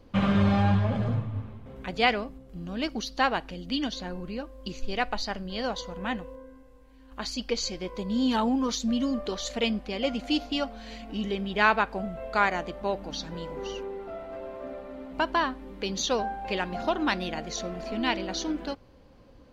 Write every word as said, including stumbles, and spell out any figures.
A Yaro no le gustaba que el dinosaurio hiciera pasar miedo a su hermano, así que se detenía unos minutos frente al edificio y le miraba con cara de pocos amigos. Papá pensó que la mejor manera de solucionar el asunto